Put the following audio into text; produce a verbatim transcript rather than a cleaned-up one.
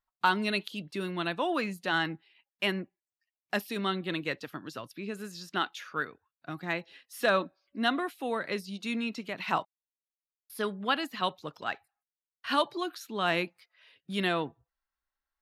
I'm going to keep doing what I've always done and assume I'm going to get different results, because it's just not true. Okay. So number four is you do need to get help. So what does help look like? Help looks like, you know,